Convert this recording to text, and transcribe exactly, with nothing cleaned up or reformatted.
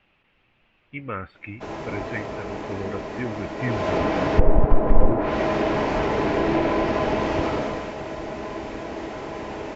I maschi presentano colorazione più viva.